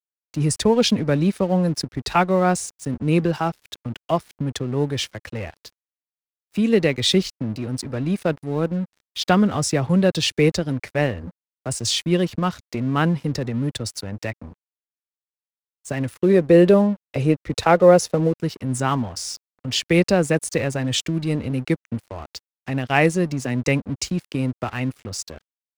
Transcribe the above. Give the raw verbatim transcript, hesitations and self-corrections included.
Die historischen Überlieferungen zu Pythagoras sind nebelhaft und oft mythologisch verklärt. Viele der Geschichten, die uns überliefert wurden, stammen aus Jahrhunderte späteren Quellen, was es schwierig macht, den Mann hinter dem Mythos zu entdecken. Seine frühe Bildung erhielt Pythagoras vermutlich in Samos und später setzte er seine Studien in Ägypten fort, eine Reise, die sein Denken tiefgehend beeinflusste.